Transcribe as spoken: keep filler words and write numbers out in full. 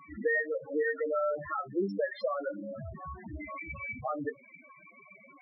then we're going to have research on, on the